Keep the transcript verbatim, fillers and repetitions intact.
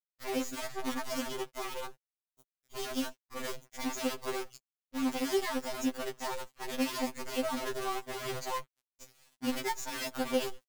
கடைசியாக நமக்கு அறிவித்தார்கள். இங்கே ஒரு சம்சயக்குழு உங்களை நான் கஞ்சி கொடுத்தால் அதுவே எனக்கு தேவையானதுவாகும் என்றார். இவ்விதம் சொல்லிக்கொண்டே